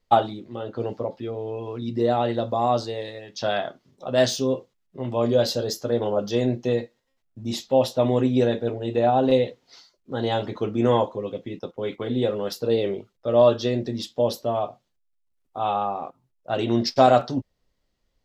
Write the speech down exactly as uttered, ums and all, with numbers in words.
mancano proprio gli ideali, la base, cioè adesso non voglio essere estremo, ma gente disposta a morire per un ideale, ma neanche col binocolo, capito? Poi quelli erano estremi, però gente disposta a, a rinunciare a tutto